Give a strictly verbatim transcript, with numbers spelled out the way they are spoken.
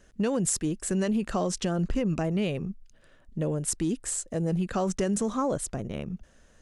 No one speaks, and then he calls John Pym by name. No one speaks, and then he calls Denzel Hollis by name.